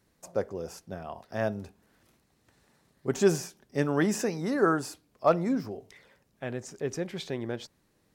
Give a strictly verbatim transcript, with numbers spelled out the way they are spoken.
prospect list now, and which is in recent years unusual. And it's it's interesting you mentioned